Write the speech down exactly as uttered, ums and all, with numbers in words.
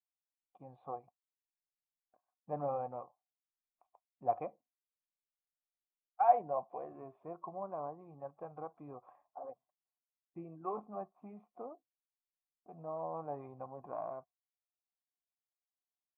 ¿Quién soy? De nuevo, de nuevo. ¿La qué? Ay, no puede ser. ¿Cómo la va a adivinar tan rápido? A ver, sin luz no existo. No la adivino muy rápido.